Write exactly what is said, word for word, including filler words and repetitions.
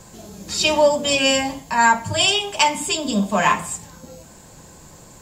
She will be uh, playing and singing for us.